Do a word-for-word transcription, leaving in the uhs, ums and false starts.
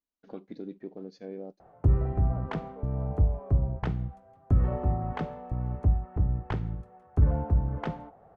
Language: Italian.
ha colpito di più quando sei arrivato?